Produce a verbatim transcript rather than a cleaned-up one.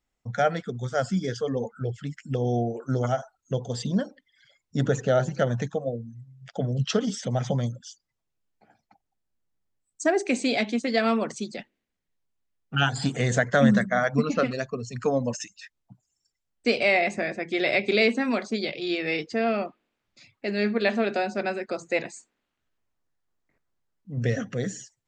con carne y con cosas así, y eso lo, lo, fri- lo, lo, ha- lo cocinan y pues queda básicamente como, un- como un chorizo más o menos. ¿Sabes que sí? Aquí se llama morcilla. Ah, sí, exactamente, acá algunos también la conocen como morcilla. Sí, eso es, aquí le, aquí le dicen morcilla y de hecho es muy popular sobre todo en zonas de costeras. Vea pues.